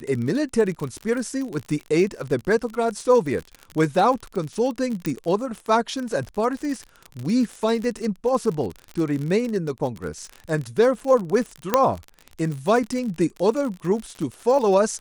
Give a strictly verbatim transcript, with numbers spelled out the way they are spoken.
a military conspiracy with the aid of the Petrograd Soviet without consulting the other factions and parties, we find it impossible to remain in the Congress and therefore withdraw, inviting the other groups to follow us